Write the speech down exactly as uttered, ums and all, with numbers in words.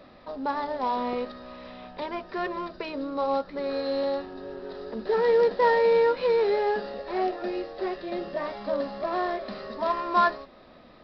of my life, and it couldn't be more clear. I'm sorry without you here. Every second that goes by, one more